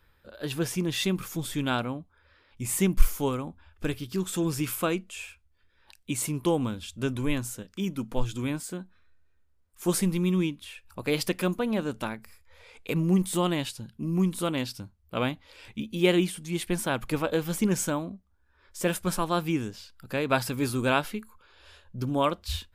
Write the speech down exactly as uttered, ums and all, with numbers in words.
As vacinas sempre funcionaram e sempre foram para que aquilo que são os efeitos e sintomas da doença e do pós-doença fossem diminuídos. Okay? Esta campanha de ataque é muito desonesta, muito desonesta, está bem? E, e era isso que devias pensar, porque a, a vacinação serve para salvar vidas, ok? Basta ver o gráfico de mortes